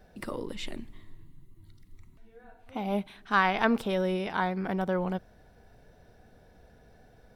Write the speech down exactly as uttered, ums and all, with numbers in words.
coalition. Okay. Hi, I'm Kaylee. I'm another one of